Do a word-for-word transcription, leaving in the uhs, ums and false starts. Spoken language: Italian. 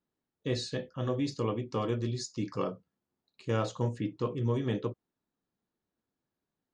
Esse hanno visto la vittoria dell'Istiqlal, che ha sconfitto il movimento